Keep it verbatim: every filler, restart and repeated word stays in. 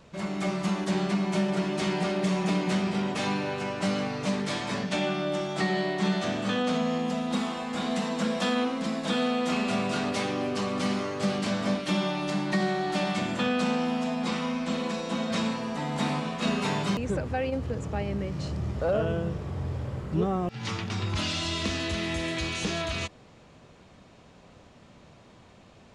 Are you sort of very influenced by Image? Uh, no.